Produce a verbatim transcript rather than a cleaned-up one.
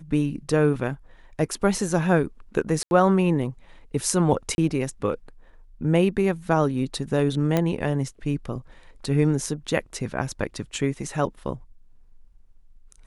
B. Dover, expresses a hope that this well-meaning, if somewhat tedious book, may be of value to those many earnest people to whom the subjective aspect of truth is helpful.